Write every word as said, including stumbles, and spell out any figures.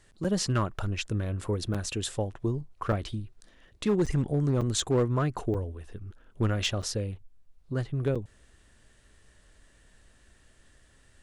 "Let us not punish the man for his master's fault, Will," cried he. "Deal with him only on the score of my quarrel with him, when I shall say, 'Let him go.'"